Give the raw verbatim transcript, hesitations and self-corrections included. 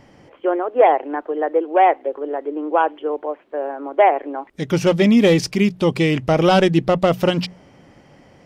odierna, quella del web, quella del linguaggio postmoderno. Ecco, su Avvenire è scritto che il parlare di Papa Francesco